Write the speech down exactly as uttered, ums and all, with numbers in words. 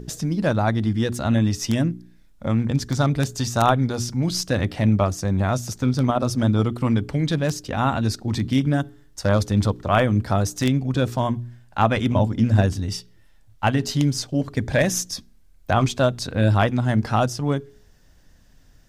Die Niederlage, die wir jetzt analysieren, ähm, insgesamt lässt sich sagen, dass Muster erkennbar sind. Ja, es ist das dritte Mal, dass man in der Rückrunde Punkte lässt. Ja, alles gute Gegner, zwei aus den Top drei und K S C in guter Form, aber eben auch inhaltlich. Alle Teams hoch gepresst, Darmstadt, äh, Heidenheim, Karlsruhe.